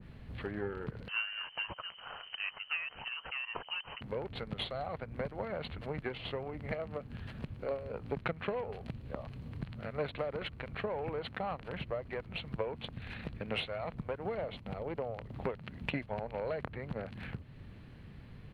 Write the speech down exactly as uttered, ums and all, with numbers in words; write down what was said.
for your boats in the South and Midwest, and we just so we can have uh, uh, the control. Yeah. And let's let us control this Congress by getting some votes in the South and Midwest. Now, we don't quit, keep on electing uh,